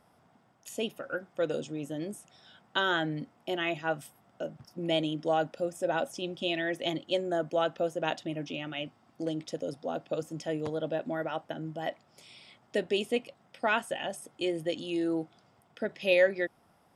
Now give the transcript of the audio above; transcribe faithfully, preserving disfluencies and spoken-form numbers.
safer for those reasons. Um, and I have uh, many blog posts about steam canners, and in the blog post about tomato jam, I link to those blog posts and tell you a little bit more about them. But the basic process is that you prepare your